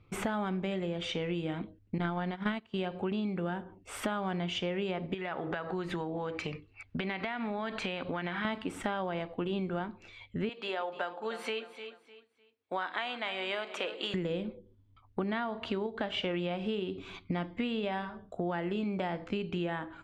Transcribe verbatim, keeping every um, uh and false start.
sawa mbele ya sheria na wana haki ya kulindwa sawa na sheria bila ubaguzi wowote. Binadamu wote wana haki sawa ya kulindwa dhidi ya ubaguzi wa aina yoyote ile unaokiuka sheria hii, na pia kuwalinda dhidi ya